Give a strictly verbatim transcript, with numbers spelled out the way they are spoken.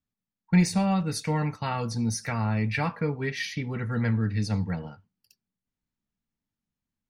When he saw the storm clouds in the sky, Jacques wished he would have remembered his umbrella.